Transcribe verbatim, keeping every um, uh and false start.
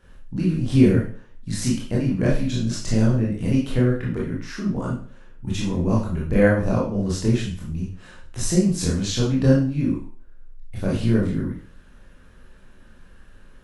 Leaving here, you seek any refuge in this town in any character but your true one, which you are welcome to bear without molestation from me. The same service shall be done you, if I hear of your